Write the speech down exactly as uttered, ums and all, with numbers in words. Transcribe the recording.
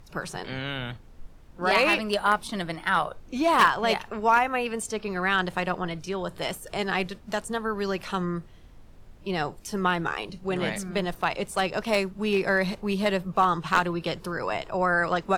person. Mm. Right? Yeah, having the option of an out. Yeah, like, yeah. why am I even sticking around if I don't want to deal with this? And I d- that's never really come, you know, to my mind when right. it's been a fight. It's like, okay, we are we hit a bump. How do we get through it? Or like, what